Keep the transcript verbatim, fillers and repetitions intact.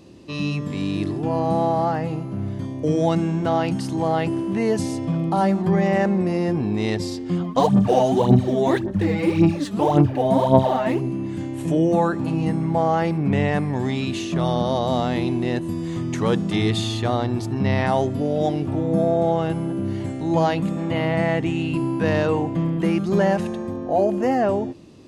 Baby lie. On nights like this, I reminisce of all the more days gone by. For in my memory shineth traditions now long gone. Like Natty Bow they'd left, although